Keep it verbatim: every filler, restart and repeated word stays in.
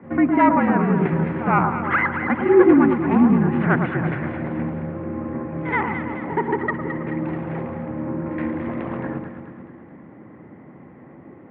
Freaked out by everything. Stop. I can't really watch any instructions.